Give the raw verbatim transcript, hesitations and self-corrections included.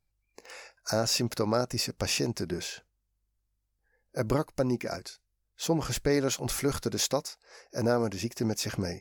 Asymptomatische patiënten dus. Er brak paniek uit. Sommige spelers ontvluchtten de stad en namen de ziekte met zich mee.